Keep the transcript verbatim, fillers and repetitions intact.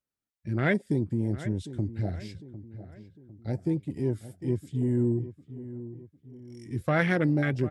And I think the answer is compassion. I think if if you if I had a magic